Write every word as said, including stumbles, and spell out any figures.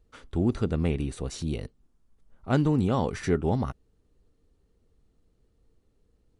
独特的魅力所吸引。安东尼奥是罗马